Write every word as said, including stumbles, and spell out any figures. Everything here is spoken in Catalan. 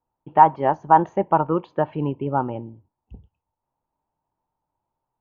Els habitatges van ser perduts definitivament.